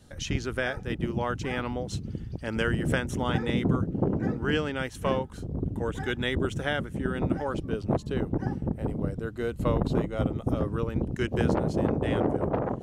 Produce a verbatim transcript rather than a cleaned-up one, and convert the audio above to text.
She's a vet. They do large animals, and they're your fence line neighbor. Really nice folks. Of course, good neighbors to have if you're in the horse business too. Anyway, they're good folks. They got a, a really good business in Danville.